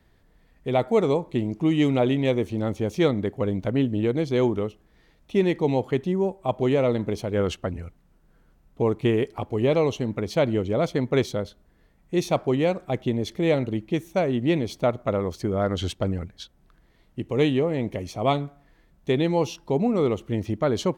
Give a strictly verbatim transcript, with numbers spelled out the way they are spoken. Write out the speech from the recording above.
El acuerdo, que incluye una línea de financiación de cuarenta mil millones de euros, tiene como objetivo apoyar al empresariado español, porque apoyar a los empresarios y a las empresas es apoyar a quienes crean riqueza y bienestar para los ciudadanos españoles. Y por ello, en CaixaBank, tenemos como uno de los principales objetivos